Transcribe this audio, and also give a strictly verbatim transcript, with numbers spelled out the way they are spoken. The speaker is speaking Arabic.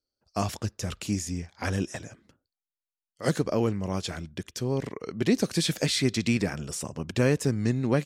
أفقد تركيزي على الألم. عقب أول مراجعة للدكتور بديت أكتشف أشياء جديدة عن الإصابة، بداية من وقت